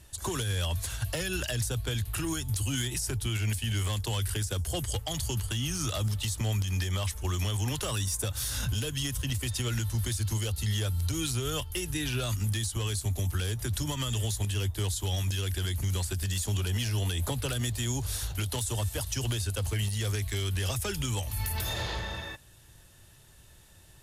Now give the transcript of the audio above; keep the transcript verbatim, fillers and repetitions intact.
Scolaire. Elle, elle s'appelle Chloé Druet. Cette jeune fille de vingt ans a créé sa propre entreprise, aboutissement d'une démarche pour le moins volontariste. La billetterie du Festival de Poupées s'est ouverte il y a deux heures et déjà des soirées sont complètes. Thomas Mindron, son directeur, sera en direct avec nous dans cette édition de la mi-journée. Quant à la météo, le temps sera perturbé cet après-midi avec des rafales de vent.